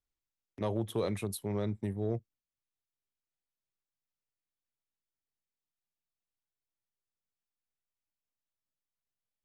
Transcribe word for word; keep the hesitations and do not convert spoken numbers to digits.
Naruto Entrance Moment Niveau.